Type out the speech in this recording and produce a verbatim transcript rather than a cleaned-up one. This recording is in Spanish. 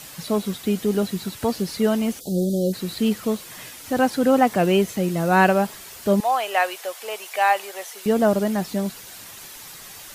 sus títulos y sus posesiones a uno de sus hijos, se rasuró la cabeza y la barba, tomó el hábito clerical y recibió la ordenación